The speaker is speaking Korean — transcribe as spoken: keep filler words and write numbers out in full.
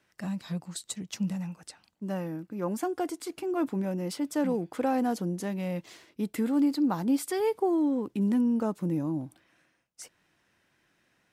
결국 수출을 중단한 거죠. 네, 그 영상까지 찍힌 걸 보면은 실제로 음. 우크라이나 전쟁에 이 드론이 좀 많이 쓰이고 있는가 보네요.